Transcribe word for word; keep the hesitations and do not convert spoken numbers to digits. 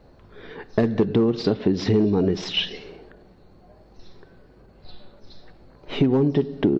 at the doors of his Zen monastery. He wanted to